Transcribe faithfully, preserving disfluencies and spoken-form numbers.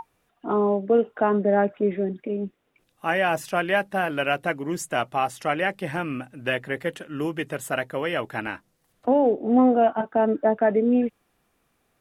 او بل کانبرا کې ژوند کوي. آیا استرالیا ته لراتګ وروسته په استرالیا کې هم د کرکټ لوبې تر سره کوي او کنه؟ او موږ اکاډمي